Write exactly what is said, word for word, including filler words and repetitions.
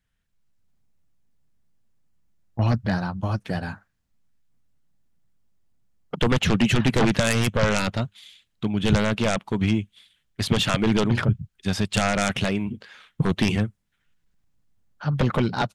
बहुत प्यारा, बहुत प्यारा। तो मैं छोटी छोटी कविताएं ही पढ़ रहा था, तो मुझे लगा कि आपको भी इसमें शामिल करूं, बिल्कुल। जैसे चार आठ लाइन होती हैं। हाँ बिल्कुल, आप